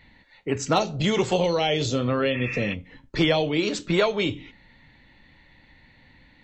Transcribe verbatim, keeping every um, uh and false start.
It's not beautiful horizon or anything. Piauí is Piauí.